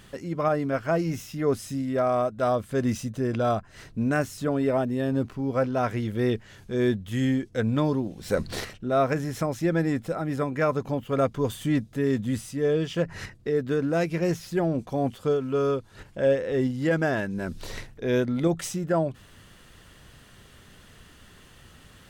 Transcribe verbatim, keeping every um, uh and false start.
Ibrahim Raïssi aussi a, a félicité la nation iranienne pour l'arrivée euh, du Nowruz. La résistance yéménite a mis en garde contre la poursuite du siège et de l'agression contre le euh, Yémen. Euh, L'Occident